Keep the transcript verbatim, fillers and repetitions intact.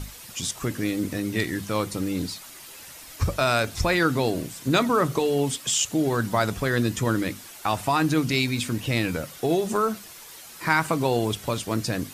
just quickly and, and get your thoughts on these. Uh, player goals. Number of goals scored by the player in the tournament. Alphonso Davies from Canada. Over half a goal is plus one ten.